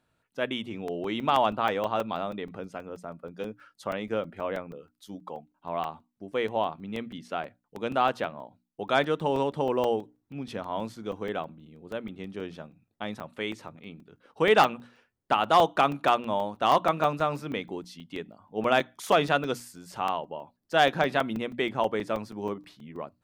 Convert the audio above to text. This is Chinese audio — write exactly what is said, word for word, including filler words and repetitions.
在力挺我，我一骂完他以后，他马上连喷三颗三分，跟传了一颗很漂亮的助攻。好啦，不废话，明天比赛，我跟大家讲哦，我刚才就偷偷透露，目前好像是个灰狼迷，我在明天就很想按一场非常硬的灰狼。打到刚刚哦，打到刚刚这样是美国几点啊？我们来算一下那个时差好不好？再来看一下明天背靠背这样是不是会疲软？